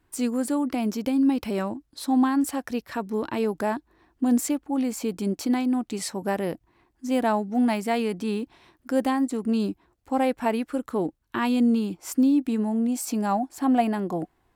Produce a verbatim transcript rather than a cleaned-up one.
जिगुजौ दाइनजिदाइन मायथाइयाव, समान साख्रि खाबु आय'गआ मोनसे पलिसि दिन्थिनाय नटिस हगारो, जेराव बुंनाय जायो दि गोदान जुगनि फरायफारिफोरखौ आयेननि स्नि बिमुंनि सिङाव सामलायनांगौ।